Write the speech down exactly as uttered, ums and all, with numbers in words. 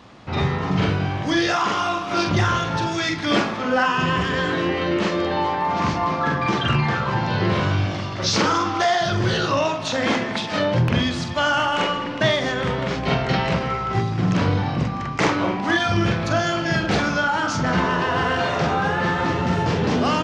We all forgot we could fly. Someday we'll all change this far man. We'll return into the sky.